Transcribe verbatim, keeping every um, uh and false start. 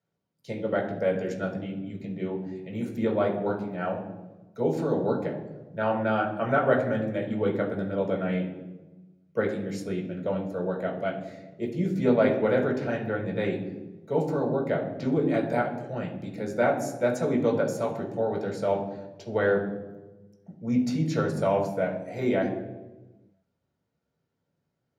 can't go back to bed, there's nothing you, you can do, and you feel like working out, go for a workout. Now, I'm not I'm not recommending that you wake up in the middle of the night, breaking your sleep and going for a workout, but if you feel like whatever time during the day, go for a workout. Do it at that point, because that's that's how we build that self-rapport with ourselves, to where we teach ourselves that, hey, I